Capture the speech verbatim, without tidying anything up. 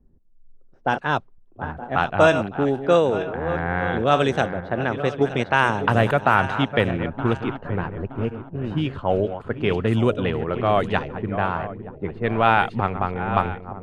สตาร์ทอัพแอปเปิล Google หรือว่าบริษัทแบบชั้นนำ Facebook Meta อะไรก็ตามที่เป็นธุรกิจขนาดเล็กๆที่เขาสเกลได้รวดเร็วแล้วก็ใหญ่ขึ้นได้อย่างเช่นว่าบางบางบาง